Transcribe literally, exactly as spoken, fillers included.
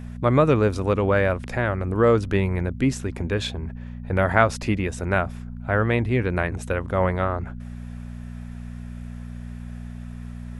My mother lives a little way out of town, and the roads being in a beastly condition, and our house tedious enough, I remained here tonight instead of going on.